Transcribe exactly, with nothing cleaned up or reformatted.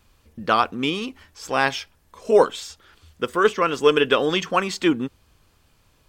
dot me slash course. The first run is limited to only twenty students.